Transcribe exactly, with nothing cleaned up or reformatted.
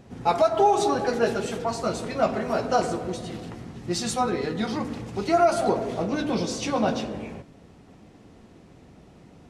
А потом, смотри, когда это все поставить, спина прямая, таз запустить. Если смотри, я держу, вот я раз вот, одно и то же, с чего начали?